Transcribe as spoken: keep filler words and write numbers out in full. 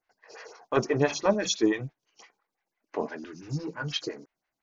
Und in der Schlange stehen, boah, wenn du nie anstehen